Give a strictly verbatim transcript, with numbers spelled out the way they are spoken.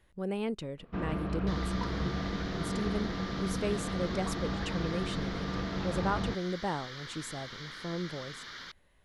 When they entered, Maggie did not see them, and Stephen, whose face had a desperate determination in it, was about to ring the bell when she said in a firm voice,